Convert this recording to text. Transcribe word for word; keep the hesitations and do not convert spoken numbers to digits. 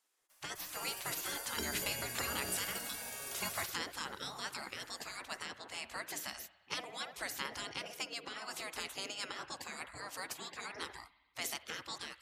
That's three percent on your favorite products at Apple, two percent on all other Apple Card with Apple Pay purchases, and one percent on anything you buy with your titanium Apple Card or virtual card number. Visit apple dot